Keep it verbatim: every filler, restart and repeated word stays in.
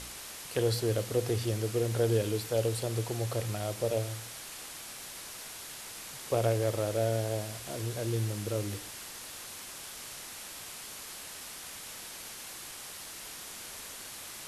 que lo estuviera protegiendo, pero en realidad lo estaba usando como carnada para, para agarrar a, al, al innombrable.